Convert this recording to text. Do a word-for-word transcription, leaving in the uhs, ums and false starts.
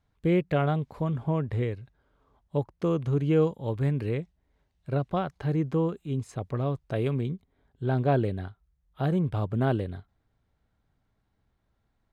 ᱯᱮ ᱴᱟᱲᱟᱝ ᱠᱷᱚᱱ ᱦᱚᱸ ᱰᱷᱮᱨ ᱚᱠᱛᱚ ᱫᱷᱩᱨᱤᱭᱟᱹ ᱳᱵᱷᱮᱱ ᱨᱮ ᱨᱟᱯᱟᱜ ᱛᱷᱟᱹᱨᱤ ᱫᱚ ᱤᱧ ᱥᱟᱯᱲᱟᱣ ᱛᱟᱭᱚᱢᱤᱧ ᱞᱟᱸᱜᱟ ᱞᱮᱱᱟ ᱟᱨᱤᱧ ᱵᱷᱟᱵᱽᱱᱟ ᱞᱮᱱᱟ ᱾